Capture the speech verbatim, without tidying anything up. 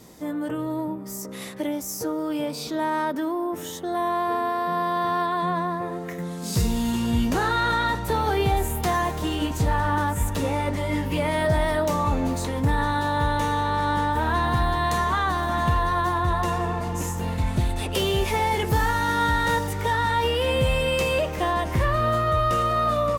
Mróz rysuje śladów szlak. Zima to jest taki czas, kiedy wiele łączy nas. I herbatka, i kakao,